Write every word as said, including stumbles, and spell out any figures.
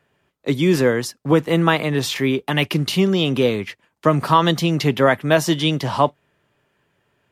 users within my industry, and I continually engage, from commenting to direct messaging to help